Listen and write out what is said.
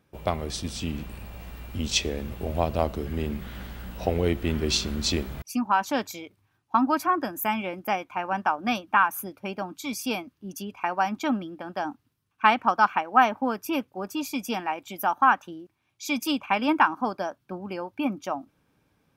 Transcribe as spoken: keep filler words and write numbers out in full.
半个世纪以前文化大革命红卫兵的行径。新华社指，黄国昌等三人在台湾岛内大肆推动制宪以及台湾证明等等，还跑到海外或借国际事件来制造话题，是继台联党后的毒瘤变种。